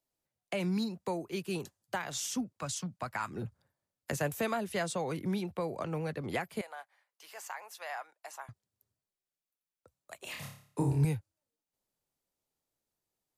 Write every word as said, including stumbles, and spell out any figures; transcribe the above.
er i min bog ikke en, der er super, super gammel. Altså en femoghalvfjerds-årig i min bog, og nogle af dem, jeg kender, de kan sagtens være, altså, ja, unge.